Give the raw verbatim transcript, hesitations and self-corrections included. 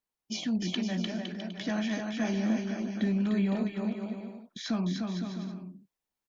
Mission du Canada, Pierre-Jacques Payan de Noyon, Somme.